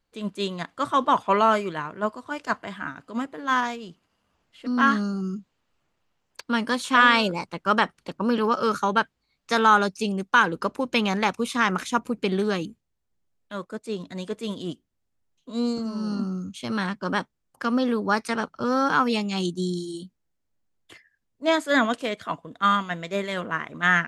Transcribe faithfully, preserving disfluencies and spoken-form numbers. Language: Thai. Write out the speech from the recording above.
จริงๆอ่ะก็เขาบอกเขารออยู่แล้วเราก็ค่อยกลับไปหาก็ไม่เป็นไรใช่อืปะมมันก็เอใช่แหละอแต่ก็แบบแต่ก็ไม่รู้ว่าเออเขาแบบจะรอเราจริงหรือเปล่าหรือก็พูดไปงั้นแหละผู้ชายมักชอบพูดไปเรื่อยเออก็จริงอันนี้ก็จริงอีกอือืมมใช่ไหมยก็แบบก็ไม่รู้ว่าจะแบบเออเอายังไงดีเนี่ยแสดงว่าเคสของคุณอ้อมมันไม่ได้เลวร้ายมาก